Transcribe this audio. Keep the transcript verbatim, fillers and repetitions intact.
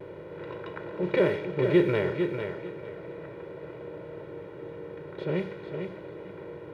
Okay, we're getting there. Getting there. See? See?